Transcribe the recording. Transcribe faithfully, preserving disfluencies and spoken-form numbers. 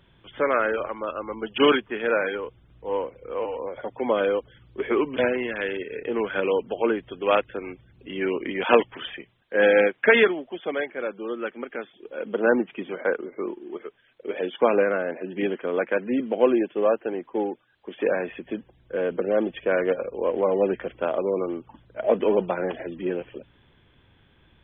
sanayo ama ama majority helayo oo xukumayo wuxuu u baahan yahay inuu helo boqol iyo toddobaatan iyo iyo hal kursi ee ka yar uu ku sameyn karaa dawladda laakiin markaas barnaamijkiisa wuxuu waxay isku haleynayaan xisbiyada kale laakiin hadii boqol iyo toddobaatan iyo kow kursi ay haysatid barnaamijkaaga waa wadi kartaa adoonan cod uga baahnayn xisbiyada kale